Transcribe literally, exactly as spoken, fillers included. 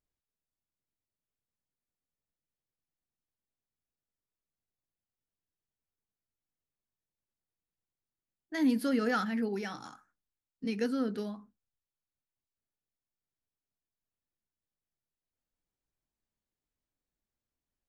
那你做有氧还是无氧啊？哪个做的多？